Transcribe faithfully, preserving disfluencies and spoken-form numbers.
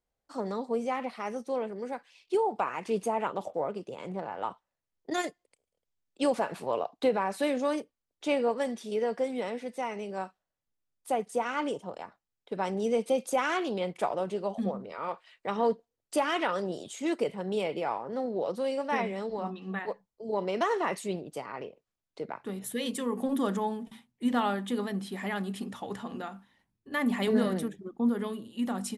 可能回家这孩子做了什么事儿，又把这家长的火儿给点起来了，那又反复了，对吧？所以说这个问题的根源是在那个在家里头呀，对吧？你得在家里面找到这个火嗯。苗，然后家长你去给他灭掉。那我作为一个外对，人，我我明我白。我没办法去你家里，对吧？对，所以就是工作中遇到了这个问题，还让你挺头疼的。那你还有没有就嗯。是工作中遇到其